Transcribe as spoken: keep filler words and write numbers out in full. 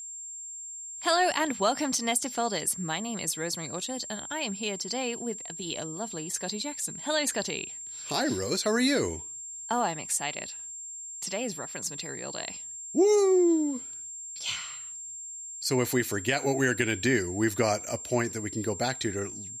Hello and welcome to Nested Folders. My name is Rosemary Orchard and I am here today with the lovely Scotty Jackson. Hello, Scotty. Hi, Rose. How are you? Oh, I'm excited. Today is reference material day. Woo! Yeah. So if we forget what we are going to do, we've got a point that we can go back to to